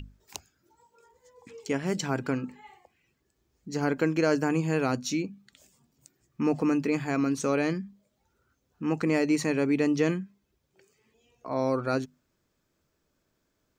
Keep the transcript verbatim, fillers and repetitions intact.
क्या है? झारखंड। झारखंड की राजधानी है रांची। मुख्यमंत्री हैं हेमंत सोरेन। मुख्य न्यायाधीश हैं रवि रंजन। और राज